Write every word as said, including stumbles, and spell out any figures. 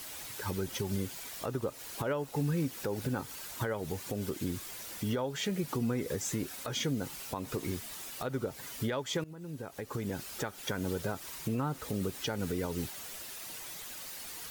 ꯊꯥꯕꯜ ꯆꯣꯡꯉꯤ ꯑꯗꯨꯒ ꯍꯔꯥꯎ ꯀꯨꯝꯍꯩ ꯇꯧꯗꯨꯅ ꯍꯔꯥꯎꯕ ꯐꯣꯡꯗꯣꯛꯏ꯫ ꯌꯥꯎꯁꯪꯒꯤ ꯀꯨꯝꯍꯩ ꯑꯁꯤ ꯑꯁꯨꯝꯅ ꯄꯥꯡꯊꯣꯛꯏ ꯑꯗꯨꯒ ꯌꯥꯎꯁꯪ ꯃꯅꯨꯡꯗ ꯑꯩꯈꯣꯏꯅ ꯆꯥꯛ ꯆꯥꯅꯕꯗ ꯉꯥ ꯊꯣꯡꯕ ꯆꯥꯅꯕ ꯌꯥꯎꯏ꯫